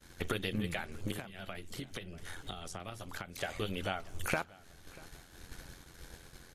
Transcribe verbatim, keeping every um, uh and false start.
ประเด็นด้วยกันมีอะไรที่เป็นสาระสำคัญจากเรื่องนี้บ้างครับ